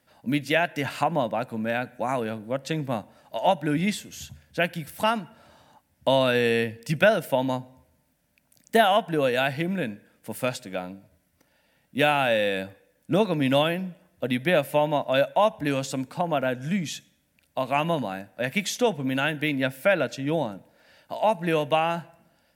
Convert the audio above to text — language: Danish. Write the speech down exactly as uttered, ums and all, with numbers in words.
Og mit hjerte, det hamrede bare at kunne mærke, wow, jeg kunne godt tænke mig at opleve Jesus. Så jeg gik frem, og øh, de bad for mig. Der oplever jeg himlen for første gang. Jeg øh, lukker mine øjne, og de beder for mig, og jeg oplever, som kommer der et lys og rammer mig. Og jeg kan ikke stå på mine egne ben, jeg falder til jorden. Og oplever bare